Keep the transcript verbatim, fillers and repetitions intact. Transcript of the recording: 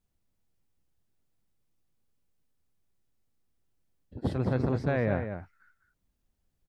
Selesai-selesai ya.